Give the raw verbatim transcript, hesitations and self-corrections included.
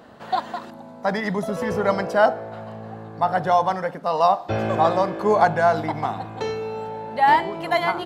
Tadi Ibu Susi sudah mencet, maka jawaban udah kita lock. Balonku ada lima. Dan kita nyanyi.